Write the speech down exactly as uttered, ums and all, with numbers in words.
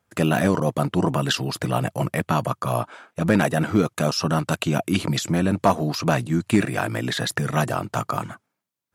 kellä Euroopan turvallisuustilanne on epävakaa ja Venäjän hyökkäyssodan takia ihmismielen pahuus väijyy kirjaimellisesti rajan takana.